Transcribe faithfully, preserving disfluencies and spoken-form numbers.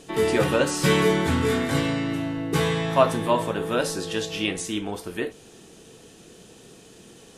into your verse. Chords involved for the verse is just G and C, most of it.